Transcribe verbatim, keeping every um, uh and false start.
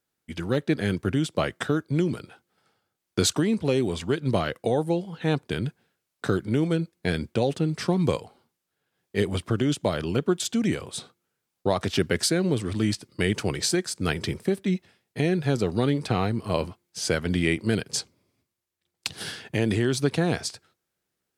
Directed and produced by Kurt Newman. The screenplay was written by Orville Hampton, Kurt Newman, and Dalton Trumbo. It was produced by Lippert Studios. Rocket Ship X M was released May twenty-sixth, nineteen fifty, and has a running time of seventy-eight minutes. And here's the cast.